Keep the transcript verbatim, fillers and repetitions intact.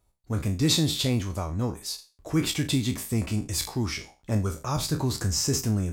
When conditions change without notice, quick strategic thinking is crucial, and with obstacles consistently